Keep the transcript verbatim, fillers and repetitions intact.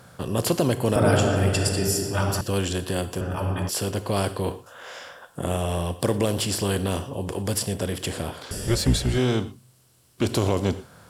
Na co tam jako narážíte nejčastěji v rámci toho, že ten audit, co je taková jako uh, problém číslo jedna ob, obecně tady v Čechách? Já si myslím, že je to hlavně